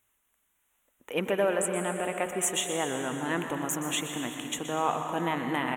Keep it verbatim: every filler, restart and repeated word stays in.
Én például az ilyen embereket biztos, hogy jelölöm. Ha nem tudom azonosítani, hogy kicsoda, akkor nem, ne